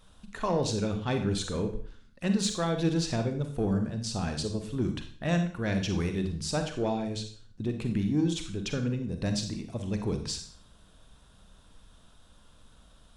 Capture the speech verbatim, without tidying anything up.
He calls it a hydroscope and describes it as having the form and size of a flute, and graduated in such wise that it can be used for determining the density of liquids.